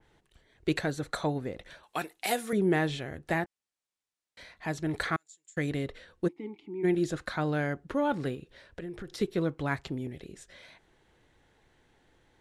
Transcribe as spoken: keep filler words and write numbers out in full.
because of COVID. On every measure, that has been concentrated within communities of color broadly, but in particular Black communities.